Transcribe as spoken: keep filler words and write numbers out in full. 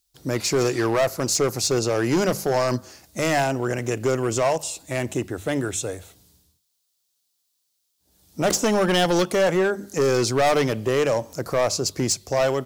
Make sure that your reference surfaces are uniform, and we're going to get good results and keep your fingers safe. Next thing we're going to have a look at here is routing a dado across this piece of plywood.